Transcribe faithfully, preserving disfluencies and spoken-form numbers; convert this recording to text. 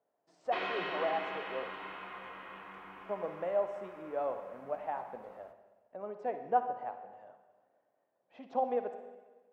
sexually harassed at work from a male C E O and what happened to him. And let me tell you, nothing happened to him. She told me if it's